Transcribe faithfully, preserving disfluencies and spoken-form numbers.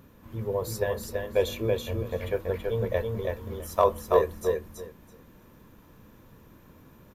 He was sent, pursued, and captured the king at South Wales.